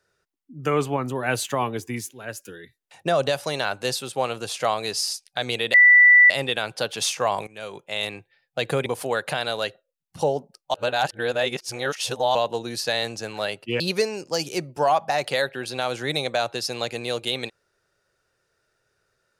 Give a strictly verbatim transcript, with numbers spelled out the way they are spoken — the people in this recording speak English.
those ones were as strong as these last three. No, definitely not. This was one of the strongest. I mean, it ended on such a strong note, and like Cody before, kind of like pulled, but after that, gets all the loose ends, and like yeah. even like it brought back characters. And I was reading about this in like a Neil Gaiman